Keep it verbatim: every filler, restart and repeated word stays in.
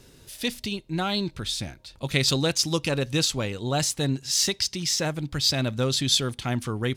fifty-nine percent. Okay, so let's look at it this way. Less than sixty-seven percent of those who serve time for rape